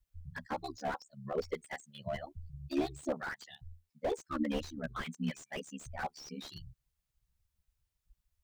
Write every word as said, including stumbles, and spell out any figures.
a couple drops of roasted sesame oil, and sriracha. This combination reminds me of spicy scallop sushi.